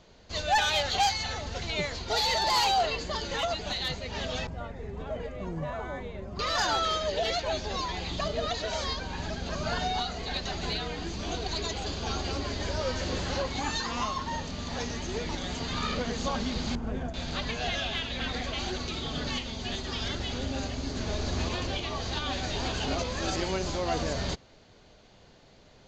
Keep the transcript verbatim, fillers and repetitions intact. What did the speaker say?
Here. What'd you say? I just said, I said, good luck talking. How are you? Yeah. Don't wash it. Oh, you got that video? I got some I just said you had a conversation with people. There's one in the door right there.